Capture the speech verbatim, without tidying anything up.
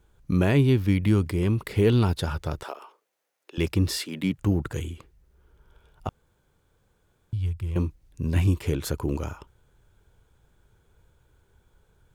میں یہ video game کھیلنا چاہتا تھا لیکن سی ڈی ٹوٹ گئی۔ اب میں یہ گیم نہیں کھیل سکوں گا۔